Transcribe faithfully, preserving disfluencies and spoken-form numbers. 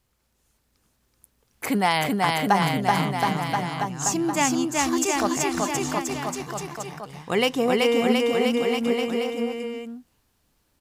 그날 그날 그날 심장이 터질 것 같아. 원래 계획 원래 계획 원래 계획 원래 계획